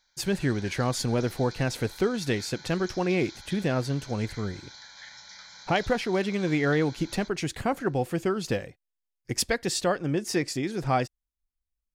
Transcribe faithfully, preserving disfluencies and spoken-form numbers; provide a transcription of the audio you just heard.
Smith here with the Charleston weather forecast for Thursday, September twenty-eighth, two thousand twenty-three. High pressure wedging into the area will keep temperatures comfortable for Thursday. Expect to start in the mid sixties with highs